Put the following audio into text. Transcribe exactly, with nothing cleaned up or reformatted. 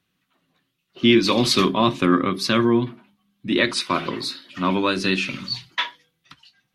He is also author of several "The X-Files" novelizations.